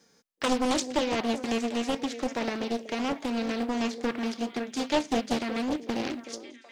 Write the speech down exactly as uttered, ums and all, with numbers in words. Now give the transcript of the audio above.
Algunos plegarios de la Iglesia Episcopal Americana tienen algunas formas litúrgicas ligeramente diferentes.